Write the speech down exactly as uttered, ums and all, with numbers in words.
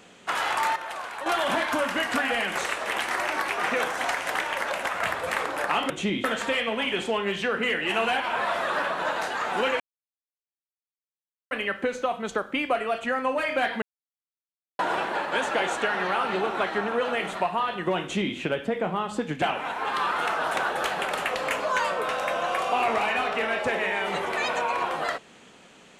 A little heckler victory dance. I'm going to stay in the lead as long as you're here. You know that? Look at and you're pissed off Mister Peabody left you on the way back. This guy's staring around. You look like your real name's Fahad, and you're going, gee, should I take a hostage or out? All right, I'll give it to him.